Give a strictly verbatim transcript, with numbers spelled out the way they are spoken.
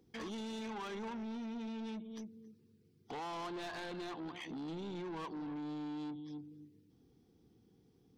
ويميت قال أنا أحيي وأميت